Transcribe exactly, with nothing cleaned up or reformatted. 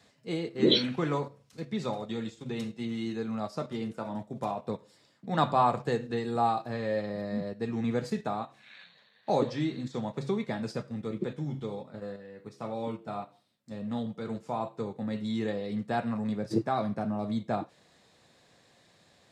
e eh, in quello episodio gli studenti dell'Università Sapienza avevano occupato una parte della, eh, dell'università. Oggi, insomma, questo weekend si è appunto ripetuto, eh, questa volta eh, non per un fatto, come dire, interno all'università o interno alla vita